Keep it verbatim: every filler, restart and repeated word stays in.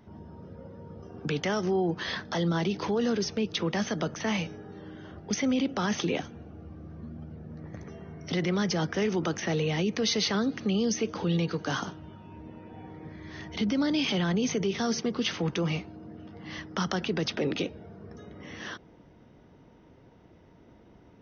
बेटा वो अलमारी खोल और उसमें एक छोटा सा बक्सा है, उसे मेरे पास ले आ। रिद्धिमा जाकर वो बक्सा ले आई तो शशांक ने उसे खोलने को कहा। रिद्धिमा ने हैरानी से देखा उसमें कुछ फोटो हैं पापा के बचपन के।